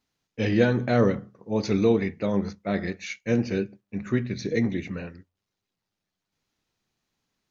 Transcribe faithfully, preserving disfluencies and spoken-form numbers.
A young Arab, also loaded down with baggage, entered and greeted the Englishman.